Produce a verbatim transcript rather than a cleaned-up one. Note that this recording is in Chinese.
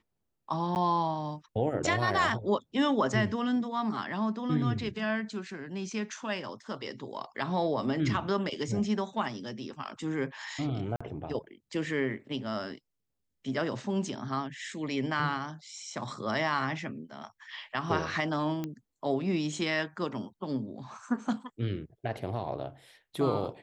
哦，偶尔的加拿大，话然后我因为我在嗯多伦多嘛，然后多伦多这嗯边儿就是那些 trail 特别多，然后我们差不嗯，多每个星对，期都换一个地方，就是嗯，那挺有棒的。就是那个比较有风景哈，树林嗯，呐、小河呀什么的，然后对。还能偶遇一些各种动物，嗯，那挺好的。就嗯